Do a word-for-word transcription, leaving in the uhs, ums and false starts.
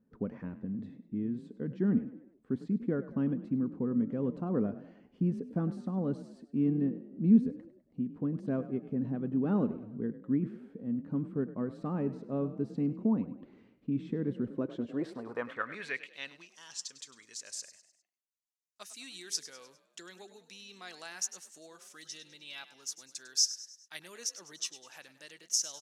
What happened is a journey. For C P R climate team reporter Miguel Otárola, he's found solace in music. He points out it can have a duality, where grief and comfort are sides of the same coin. He shared his reflections recently with M T R Music, and we asked him to read his essay. A few years ago, during what will be my last of four frigid Minneapolis winters, I noticed a ritual had embedded itself